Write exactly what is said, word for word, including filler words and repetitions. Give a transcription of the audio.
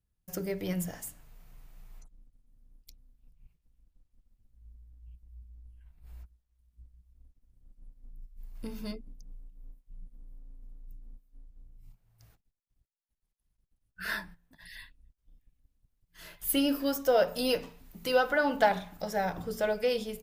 ¿Tú qué piensas? Ujú. Sí, justo. Y te iba a preguntar, o sea, justo lo que dijiste.